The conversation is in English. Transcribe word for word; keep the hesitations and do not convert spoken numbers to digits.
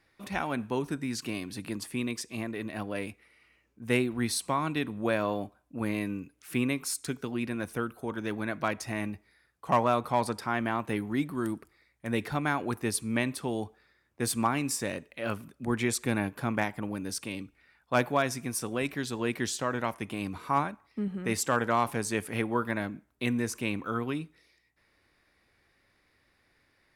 how in both of these games against Phoenix and in L A, they responded well when Phoenix took the lead in the third quarter. They went up by ten. Carlisle calls a timeout. They regroup, and they come out with this mental, this mindset of we're just going to come back and win this game. Likewise, against the Lakers, the Lakers started off the game hot. Mm-hmm. They started off as if, hey, we're going to end this game early.